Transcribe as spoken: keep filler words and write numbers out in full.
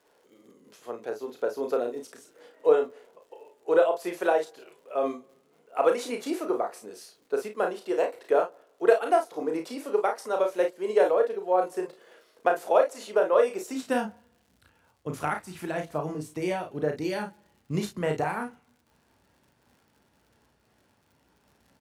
von Person zu Person, sondern insgesamt, oder, oder ob sie vielleicht ähm, aber nicht in die Tiefe gewachsen ist. Das sieht man nicht direkt, gell? Oder andersrum, in die Tiefe gewachsen, aber vielleicht weniger Leute geworden sind. Man freut sich über neue Gesichter und fragt sich vielleicht, warum ist der oder der nicht mehr da?